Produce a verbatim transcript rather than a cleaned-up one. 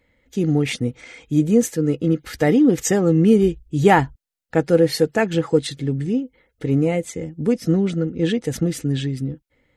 Какой мощный, единственный и неповторимый в целом мире «я», который все так же хочет любви, принятия, быть нужным и жить осмысленной жизнью.